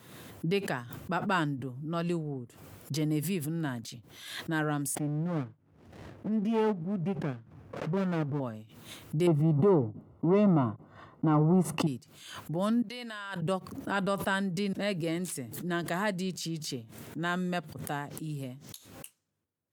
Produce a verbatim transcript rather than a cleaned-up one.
dịka Kpakpando Nollywood, Genevieve Nnaji na Ramsey Nouah. Ndị egwu dịka Burna Boy, Davido, Rema na Wizkid bụ ndị na-adọta ndị na-ege ntị na nka ha dị iche iche na mmepụta ihe.